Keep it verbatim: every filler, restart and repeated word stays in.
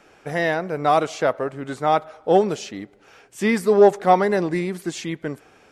hand and not a shepherd who does not own the sheep, sees the wolf coming and leaves the sheep in